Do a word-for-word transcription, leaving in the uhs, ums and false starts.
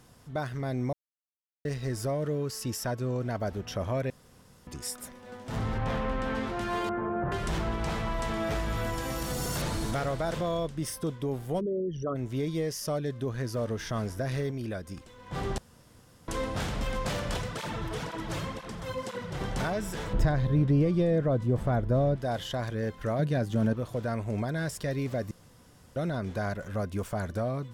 بهمن ماه هزار و سیصد و نود و چهار است. برابر با بیست و دوم ژانویه سال دو هزار و شانزده میلادی. از تحریریه رادیو فردا در شهر پراگ از جانب خودم هومن عسکری و دیگرانم در رادیو فردا